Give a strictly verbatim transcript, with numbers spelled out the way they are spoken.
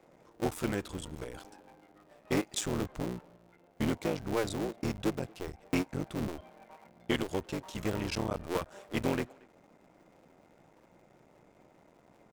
aux fenêtres ouvertes. Et sur le pont, une cage d'oiseaux et deux baquets, et un tonneau, et le roquet qui vire les gens à bois, et dont les